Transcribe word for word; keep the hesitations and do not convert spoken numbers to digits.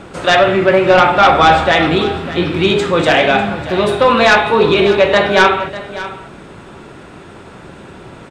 Subscriber भी बढ़ेंगे और आपका वॉच टाइम भी इंक्रीज हो जाएगा। तो दोस्तों मैं आपको ये नहीं कहता कि आप